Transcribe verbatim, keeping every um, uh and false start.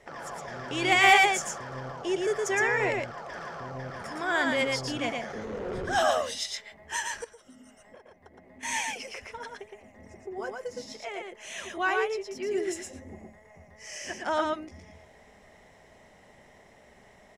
Eat it! Eat the dirt! Come on, bitch, eat it. Oh, shit! You guys, what, what the shit? shit? Why, Why did, did you do this? Um...